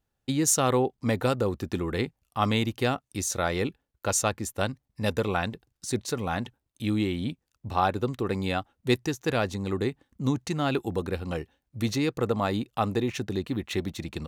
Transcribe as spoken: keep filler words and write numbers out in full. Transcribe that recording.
ISRO മെഗാദൗത്യത്തിലൂടെ America, Israel, Kazakhstan, Netherland, Switzerland, UAE, ഭാരതം തുടങ്ങിയ വ്യത്യസ്ത രാജ്യങ്ങളുടെ നൂറ്റിനാല് ഉപഗ്രഹങ്ങൾ വിജയപ്രദമായി അന്തരീക്ഷത്തിലേക്ക് വിക്ഷേപിച്ചിരിക്കുന്നു.